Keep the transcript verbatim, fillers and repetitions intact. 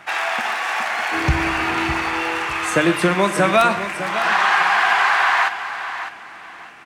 Salut tout le monde, ça va?